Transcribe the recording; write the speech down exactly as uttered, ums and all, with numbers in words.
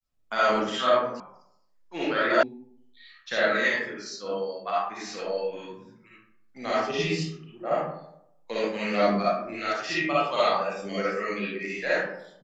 Eh, un sciop- Comunque, raga, cioè, praticamente questo, ba- questo, mh, una specie di struttura con, con una, ba- una specie di balconata, insomma, per farlo meglio capire,